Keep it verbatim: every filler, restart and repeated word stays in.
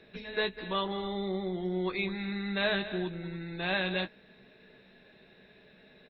استكبروا إنا كنا لكم